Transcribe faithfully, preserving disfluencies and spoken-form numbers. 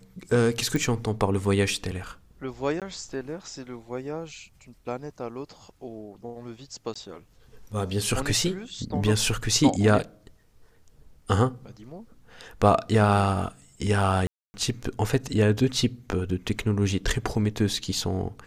Euh, qu'est-ce que tu entends par le voyage stellaire? Le voyage stellaire, c'est le voyage d'une planète à l'autre au... dans le vide spatial. Bah, bien sûr On que est si. plus dans Bien le... sûr que si. Non, Il y on a. est... Hein. Bah dis-moi. Bah, il y a, il y a un type, en fait, il y a deux types de technologies très prometteuses qui sont,